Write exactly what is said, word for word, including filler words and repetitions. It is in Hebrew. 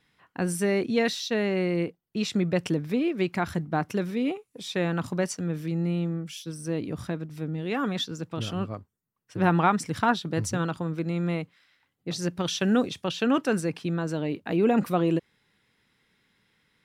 אז יש איש מבית לוי, ויקח את בת לוי, שאנחנו בעצם מבינים שזה יוכבד ומרים, יש איזה פרשנות, ואמרם, סליחה, שבעצם אנחנו מבינים, יש איזה פרשנות, יש פרשנות על זה, כי מה זה הרי, היו להם כבר ילדים,